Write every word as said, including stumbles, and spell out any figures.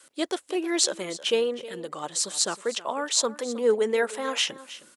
Yet the figures of Aunt Jane and the Goddess of Suffrage are something new in their fashion.